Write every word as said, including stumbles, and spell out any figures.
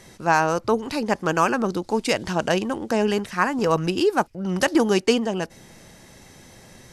Và tôi cũng thành thật mà nói là mặc dù câu chuyện thật ấy nó cũng kêu lên khá là nhiều ầm ĩ và rất nhiều người tin rằng là